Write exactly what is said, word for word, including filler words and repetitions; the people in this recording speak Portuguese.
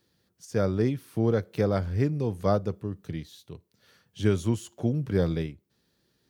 se a lei for aquela renovada por Cristo. Jesus cumpre a lei.